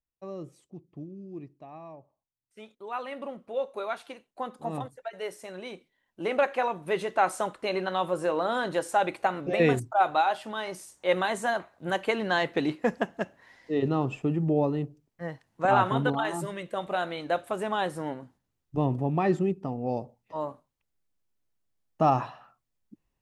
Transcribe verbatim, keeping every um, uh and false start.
aquelas esculturas e tal. Sim, lá lembra um pouco, eu acho que ele, quando- conforme Ah, você vai descendo ali, lembra aquela vegetação que tem ali na Nova Zelândia, sabe? Que tá bem mais sei. pra baixo, mas é mais a- naquele naipe ali. Sei. Não, show de bola, hein? Vai Tá, lá, manda vamos mais lá. uma então pra mim. Dá pra fazer mais uma. Vamos, vamos mais um então, ó. Ó, Tá.